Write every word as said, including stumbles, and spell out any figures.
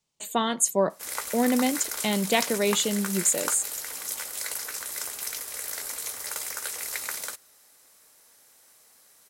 fonts for ornament and decoration uses.